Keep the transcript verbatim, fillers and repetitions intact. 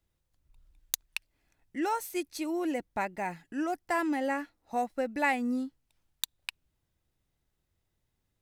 Lɔsitsiwu le paga lotame la xɔ ƒe blaenyi.